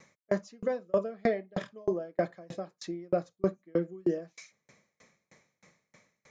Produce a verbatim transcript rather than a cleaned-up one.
Etifeddodd yr hen dechnoleg ac aeth ati i ddatblygu'r fwyell.